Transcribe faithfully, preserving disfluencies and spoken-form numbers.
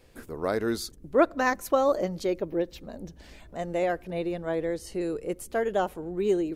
The writers? Brooke Maxwell and Jacob Richmond. And they are Canadian writers who, it started off really,